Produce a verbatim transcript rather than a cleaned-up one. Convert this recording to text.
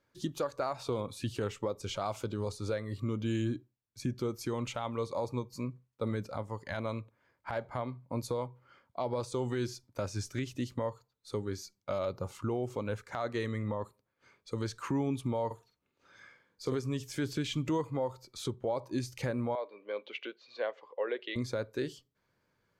Gibt es auch da so sicher schwarze Schafe, die was das eigentlich nur die Situation schamlos ausnutzen, damit einfach einen Hype haben und so. Aber so wie es das ist richtig macht, so wie es äh, der Flo von F K Gaming macht, so wie es Kroons macht, so wie es nichts für zwischendurch macht, Support ist kein Mord und wir unterstützen sie einfach alle gegenseitig.